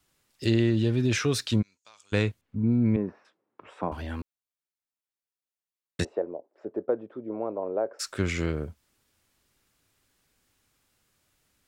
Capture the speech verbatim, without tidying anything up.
Et il y avait des choses qui me parlaient, mais sans rien spécialement. C'était pas du tout, du moins, dans l'axe que je